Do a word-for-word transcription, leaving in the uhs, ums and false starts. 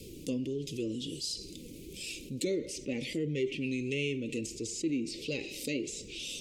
bumbled villagers. Goats bat her matronly name against the city's flat face.